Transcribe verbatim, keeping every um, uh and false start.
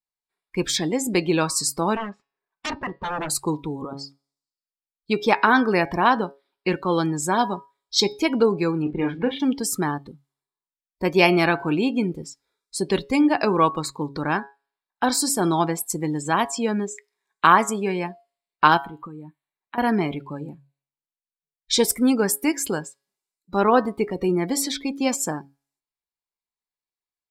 Kaip šalis be gilios istorijos ar per taurios kultūros. Juk jie anglai atrado ir kolonizavo šiek tiek daugiau nei prieš du šimtus metų. Tad jai nėra ko lygintis su turtinga Europos kultūra ar su senovės civilizacijomis Azijoje, Afrikoje ar Amerikoje. Šios knygos tikslas – parodyti, kad tai ne visiškai tiesa.